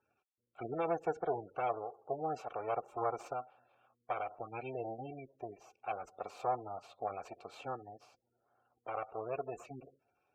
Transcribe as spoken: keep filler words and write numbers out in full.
¿Alguna vez te has preguntado cómo desarrollar fuerza para ponerle límites a las personas o a las situaciones para poder decir